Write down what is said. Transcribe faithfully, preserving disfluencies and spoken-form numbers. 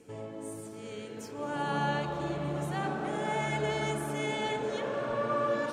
C'est toi qui nous appelles.